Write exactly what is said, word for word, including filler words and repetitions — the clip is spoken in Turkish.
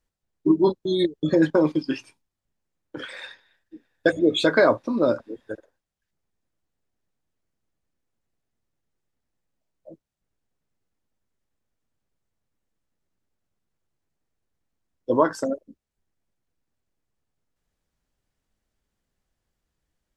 Bu iyi. Ne yapacaktım? Yok, şaka yaptım da. Ya bak sen